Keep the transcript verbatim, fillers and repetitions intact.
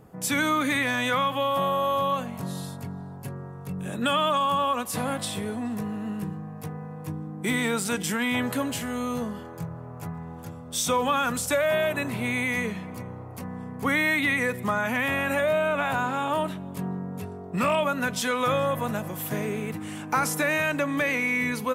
To hear your voice and all to touch you is a dream come true. So I'm standing here with my hand held out, knowing that your love will never fade. I stand amazed with